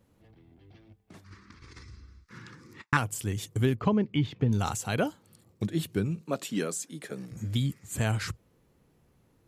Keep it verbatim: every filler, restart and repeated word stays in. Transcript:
Herzlich willkommen, ich bin Lars Heider. Und ich bin Matthias Iken. Wie versprochen